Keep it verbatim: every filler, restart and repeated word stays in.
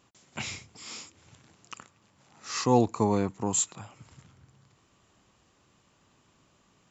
шелковое просто